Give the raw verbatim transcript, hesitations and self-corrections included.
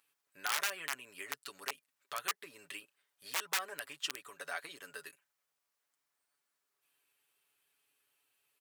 நாராயணனின் எழுத்து முறை பகட்டு இன்றி இயல்பான நகைச்சுவை கொண்டதாக இருந்தது.